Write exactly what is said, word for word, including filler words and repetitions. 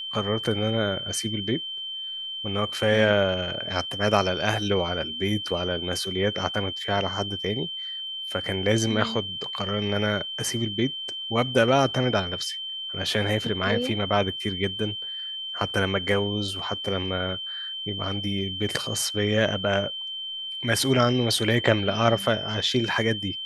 قررت ان انا اسيب البيت، وان هو كفايه مم. اعتماد على الاهل وعلى البيت وعلى المسؤوليات اعتمد فيها على حد تاني. فكان لازم مم. اخد قرار ان انا اسيب البيت وابدا بقى اعتمد على نفسي، علشان هيفرق معايا اوكي. فيما بعد كتير جدا. حتى لما اتجوز، وحتى لما يبقى عندي البيت الخاص بيا، ابقى مسؤول عنه مسؤوليه كامله، اعرف مم. اشيل الحاجات دي.